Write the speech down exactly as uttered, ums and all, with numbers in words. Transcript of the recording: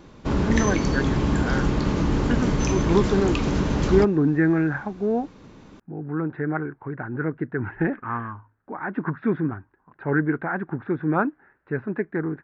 설명할 기간이니까. 저로서는 그런 논쟁을 하고, 뭐 물론 제 말을 거의 다 안 들었기 때문에 아. 아주 극소수만, 저를 비롯한 아주 극소수만 제 선택대로